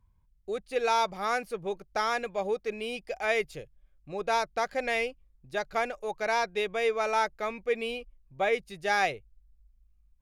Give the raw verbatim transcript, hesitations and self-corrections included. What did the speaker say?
उच्च लाभांश भुगतान बहुत नीक अछि मुदा तखनहि जखन ओकरा देबयवला कम्पनी बचि जाय।